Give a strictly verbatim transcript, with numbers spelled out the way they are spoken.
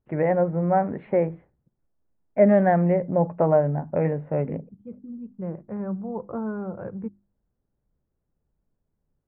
gibi en azından şey en önemli noktalarına öyle söyleyeyim. Kesinlikle. Ee, bu e, bir